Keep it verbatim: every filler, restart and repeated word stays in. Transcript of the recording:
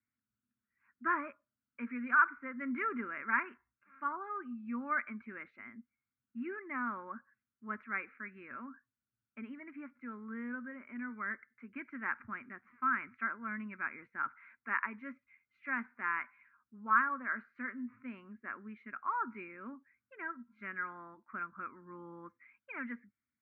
But if you're the opposite, then do do it, right? Follow your intuition. You know what's right for you. And even if you have to do a little bit of inner work to get to that point, that's fine. Start learning about yourself. But I just stress that while there are certain things that we should all do, you know, general quote unquote rules, you know, just